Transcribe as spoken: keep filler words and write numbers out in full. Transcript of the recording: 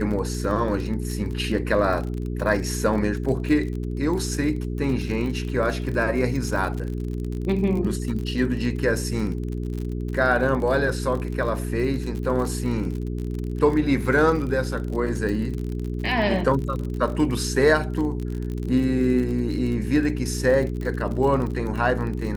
emoção, a gente sentir aquela traição mesmo, porque eu sei que tem gente que eu acho que daria risada, uhum. no sentido de que assim, caramba, olha só o que, que ela fez, então assim, tô me livrando dessa coisa aí, é. então tá, tá tudo certo, e, e vida que segue, que acabou, não tenho raiva, não tenho